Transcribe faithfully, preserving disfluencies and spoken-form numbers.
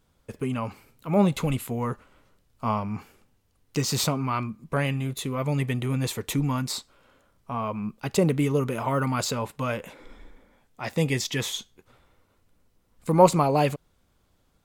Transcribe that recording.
But, you know, I'm only twenty-four. Um, this is something I'm brand new to. I've only been doing this for two months. Um, I tend to be a little bit hard on myself, but I think it's just, for most of my life,